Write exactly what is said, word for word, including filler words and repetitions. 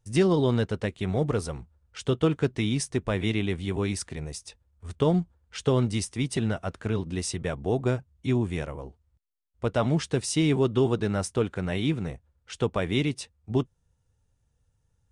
Сделал он это таким образом, что только теисты поверили в его искренность, в том, что он действительно открыл для себя Бога и уверовал. Потому что все его доводы настолько наивны, что поверить, будто